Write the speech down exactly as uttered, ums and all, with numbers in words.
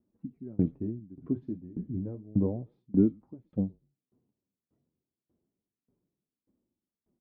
particularité de posséder une abondance de poissons.